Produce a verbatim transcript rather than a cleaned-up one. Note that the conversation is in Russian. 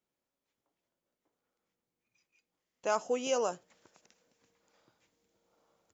ты охуела